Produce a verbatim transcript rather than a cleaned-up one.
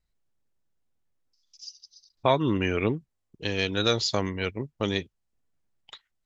Sanmıyorum. Ee, neden sanmıyorum? Hani